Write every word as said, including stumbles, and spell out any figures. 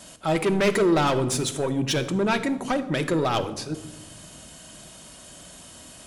I can make allowances for you, gentlemen. I can quite make allowances.